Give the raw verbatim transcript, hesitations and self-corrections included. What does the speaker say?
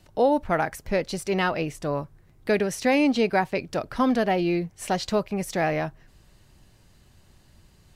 all products purchased in our e-store. Go to australian geographic dot com dot a u slash talking australia